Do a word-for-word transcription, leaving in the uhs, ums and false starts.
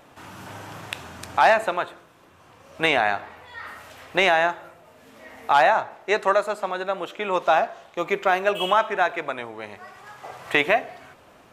आया समझ? नहीं आया? नहीं आया? आया? ये थोड़ा सा समझना मुश्किल होता है क्योंकि ट्रायंगल घुमा फिरा के बने हुए हैं, ठीक है।